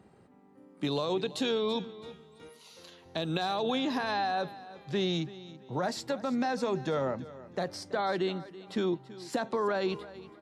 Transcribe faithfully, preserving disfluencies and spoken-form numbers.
below the tube. And now we have the rest of the mesoderm that's starting to separate